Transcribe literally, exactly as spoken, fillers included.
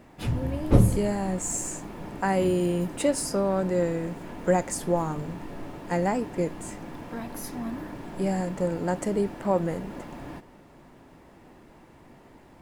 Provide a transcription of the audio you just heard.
Yes, I just saw the Black Swan. I like it. Black Swan? Yeah, the Natalie Portman.